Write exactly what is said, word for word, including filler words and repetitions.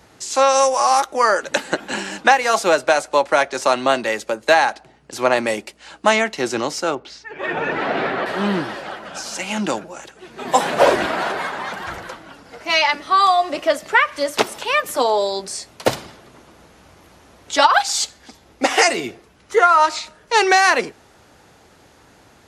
So awkward. Maddie also has basketball practice on Mondays, but that is when I make my artisanal soaps. Mmm, sandalwood. Oh. Okay, I'm home because practice was canceled. Josh? Maddie! Josh and Maddie.